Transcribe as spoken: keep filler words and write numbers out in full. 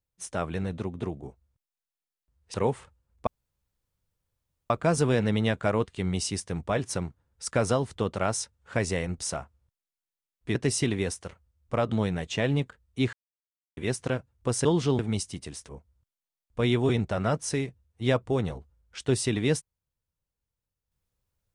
ставлены друг другу. Сров, показывая на меня коротким мясистым пальцем, сказал в тот раз хозяин пса. Это Сильвестр, прод мой начальник, и Сильвестра посылжил вместительству. По его интонации я понял, что Сильвестр